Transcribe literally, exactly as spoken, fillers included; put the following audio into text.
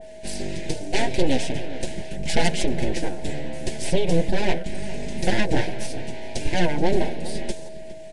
air conditioning, traction control, C D player, fog lights, power windows.